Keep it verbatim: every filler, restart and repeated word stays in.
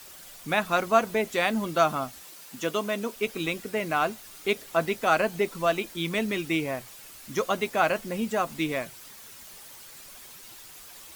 ਮੈਂ ਹਰ ਵਾਰ ਬੇਚੈਨ ਹੁੰਦਾ ਹਾਂ ਜਦੋਂ ਮੈਨੂੰ ਇੱਕ ਲਿੰਕ ਦੇ ਨਾਲ ਇੱਕ ਅਧਿਕਾਰਤ ਦਿੱਖ ਵਾਲੀ ਈਮੇਲ ਮਿਲਦੀ ਹੈ ਜੋ ਅਧਿਕਾਰਤ ਨਹੀਂ ਜਾਪਦੀ ਹੈ।